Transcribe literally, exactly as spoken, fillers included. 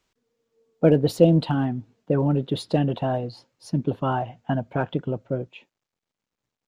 But at the same time, they wanted to standardize, simplify, and a practical approach.